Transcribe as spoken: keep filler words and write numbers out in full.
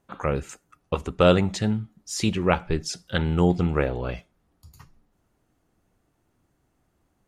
outgrowth of the Burlington, Cedar Rapids and Northern Railway.